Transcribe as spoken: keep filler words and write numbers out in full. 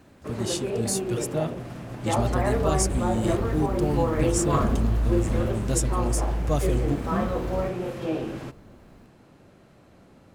Des chiffres de superstars et je ne m'attendais pas à ce qu'il y ait autant de personnes qui nous. Là, ça commence pas à faire beaucoup.